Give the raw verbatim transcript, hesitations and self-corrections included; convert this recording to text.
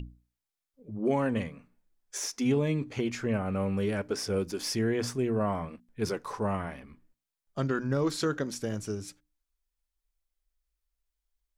Warning. Stealing Patreon-only episodes of Seriously Wrong is a crime. Under no circumstances